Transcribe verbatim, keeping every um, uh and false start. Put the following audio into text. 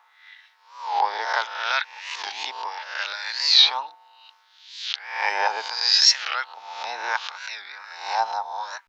poder calcular este tipo de escala de medición, la idea de tenerse siempre como media, promedio, mediana, moda,